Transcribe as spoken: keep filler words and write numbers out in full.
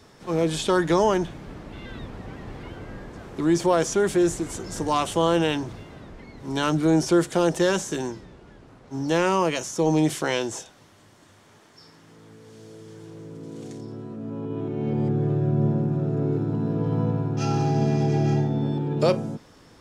I just started going. The reason why I surf is it's, it's a lot of fun, and now I'm doing surf contests, and now I got so many friends. Up,